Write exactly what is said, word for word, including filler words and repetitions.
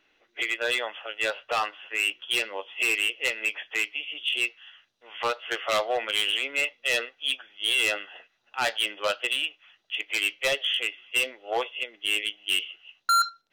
передаем с радиостанции Kenwood серии эн икс три тысячи в цифровом режиме эн икс ди эн один два три четыре пять шесть семь восемь девять десять.